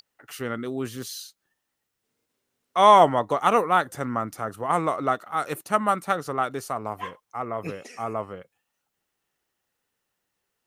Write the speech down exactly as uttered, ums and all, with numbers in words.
action, and it was just, oh my god, I don't like ten man tags, but I love like I, if ten man tags are like this, I love it. I love it. I love it.